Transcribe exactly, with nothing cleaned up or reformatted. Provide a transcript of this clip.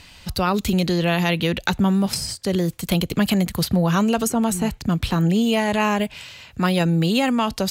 och allting är dyrare, herregud, att man måste lite tänka, man kan inte gå småhandla på samma sätt, man planerar, man gör mer mat av